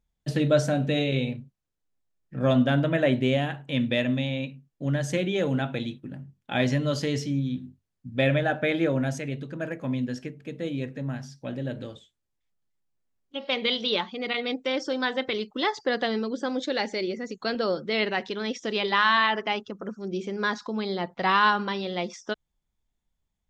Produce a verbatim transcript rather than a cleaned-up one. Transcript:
Estoy bastante rondándome la idea en verme una serie o una película. A veces no sé si verme la peli o una serie. ¿Tú qué me recomiendas? ¿Qué, qué te divierte más? ¿Cuál de las dos? Depende del día. Generalmente soy más de películas, pero también me gustan mucho las series, así cuando de verdad quiero una historia larga y que profundicen más como en la trama y en la historia.